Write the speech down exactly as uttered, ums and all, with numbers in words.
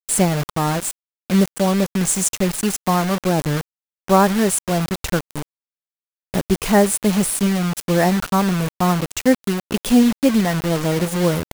Santa Claus, in the form of Missus Tracy's farmer brother, brought her a splendid turkey. But because the Hessians were uncommonly fond of turkey, it came hidden under a load of wood.